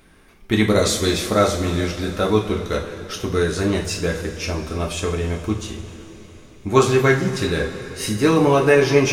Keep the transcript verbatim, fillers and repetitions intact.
перебрасываясь фразами лишь для того только, чтобы занять себя хоть чем-то на все время пути. Возле водителя сидела молодая женщина